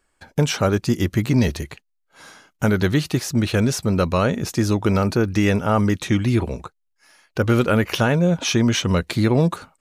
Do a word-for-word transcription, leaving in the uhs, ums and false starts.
entscheidet die Epigenetik. Einer der wichtigsten Mechanismen dabei ist die sogenannte D N A-Methylierung. Dabei wird eine kleine chemische Markierung,